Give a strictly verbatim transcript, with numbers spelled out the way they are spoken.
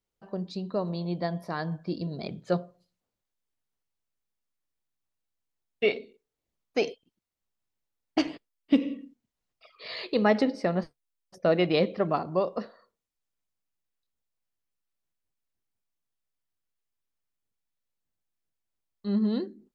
con cinque omini danzanti in mezzo. Sì, sì. Immagino che sia una storia dietro, ma boh. Mhm.